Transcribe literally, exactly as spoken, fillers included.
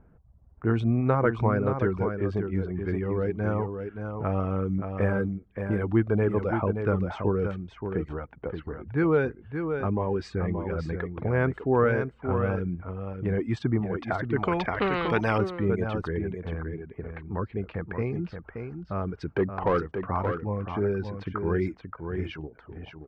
There's not There's a client not out there that isn't that using video using right now, right now. Um, um, and, and you know we've been able you know, to help them to help sort of them sort figure out the best way to do it. Do it. I'm always saying I'm we got to make a plan for it. For um, um, you know, it used to be more tactical, tactical, but now it's being integrated in you know marketing campaigns. Campaigns. Um, it's a big part of product launches. It's a great, it's a great visual tool.